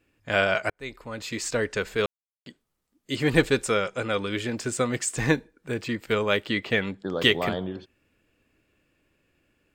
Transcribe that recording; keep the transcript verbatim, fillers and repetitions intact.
Uh, I think once you start to feel, even if it's a an illusion to some extent, that you feel like you can You're like get. Con-